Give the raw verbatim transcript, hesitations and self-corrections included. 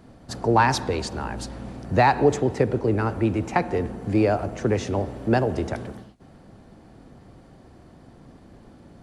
glass-based knives, that which will typically not be detected via a traditional metal detector.